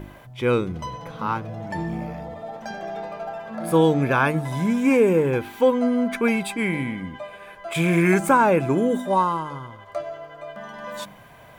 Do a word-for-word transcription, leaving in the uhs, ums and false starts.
正堪眠。纵然一夜风吹去，只在芦花